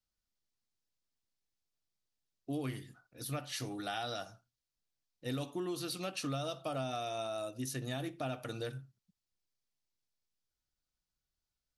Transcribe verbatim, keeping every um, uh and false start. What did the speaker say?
Uy, es una chulada. El Oculus es una chulada para diseñar y para aprender.